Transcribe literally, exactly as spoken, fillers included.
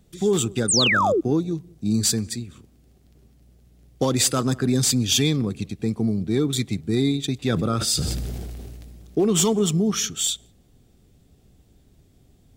esposo que aguarda apoio e incentivo. Pode estar na criança ingênua que te tem como um Deus e te beija e te abraça, ou nos ombros murchos,